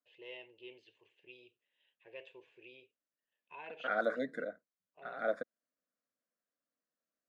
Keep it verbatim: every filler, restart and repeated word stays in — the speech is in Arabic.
افلام جيمز فور فري، حاجات فور فري. عارف على شخص. فكرة اه على فكرة